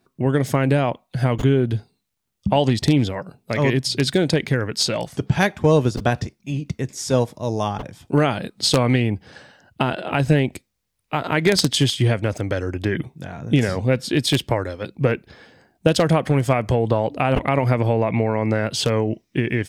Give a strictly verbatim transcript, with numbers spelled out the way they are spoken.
we're going to find out how good all these teams are. Like oh, it's it's going to take care of itself. The Pac twelve is about to eat itself alive. Right. So, I mean, I, I think, I, I guess it's just you have nothing better to do. Nah, you know, that's it's just part of it. But that's our top twenty-five poll, Dalt. I don't I don't have a whole lot more on that. So if